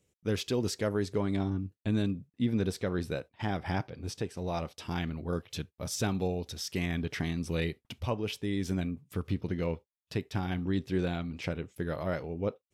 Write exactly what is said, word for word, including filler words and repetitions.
there's still discoveries going on. And then even the discoveries that have happened, this takes a lot of time and work to assemble, to scan, to translate, to publish these, and then for people to go take time, read through them and try to figure out, all right, well, what